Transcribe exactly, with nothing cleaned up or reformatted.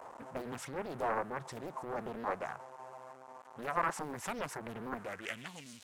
بين فلوريدا وبورتوريكو وبرمودا. يعرف المثلث برمودا بأنه من